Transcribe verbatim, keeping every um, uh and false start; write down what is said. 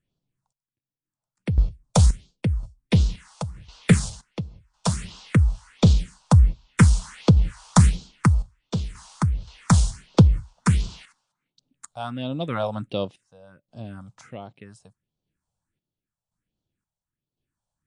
And then another element of the um, track is the